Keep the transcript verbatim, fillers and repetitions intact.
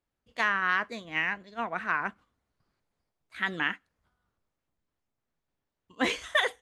การ์ดอย่างเงี้ยนึกออกปะคะทันไหมะ